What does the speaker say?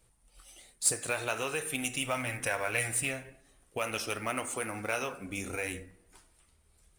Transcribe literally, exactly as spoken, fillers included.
Se trasladó definitivamente a Valencia cuando su hermano fue nombrado virrey.